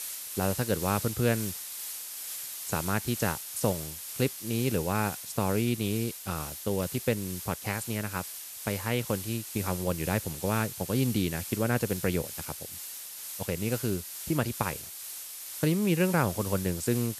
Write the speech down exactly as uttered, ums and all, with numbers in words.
แล้วถ้าเกิดว่าเพื่อนๆสามารถที่จะส่งคลิปนี้หรือว่าสตอรี่นี้ตัวที่เป็นพอดแคสต์นี้นะครับไปให้คนที่มีความกังวลอยู่ได้ผมก็ว่าผมก็ยินดีนะคิดว่าน่าจะเป็นประโยชน์นะครับผมโอเคนี่ก็คือที่มาที่ไปคราวนี้มีเรื่องราวของคนคนหนึ่งซึ่ง